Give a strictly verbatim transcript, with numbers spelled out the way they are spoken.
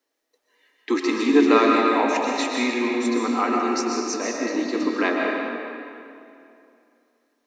Durch die Niederlage im Aufstiegsspiel musste man allerdings in der zweiten Liga verbleiben.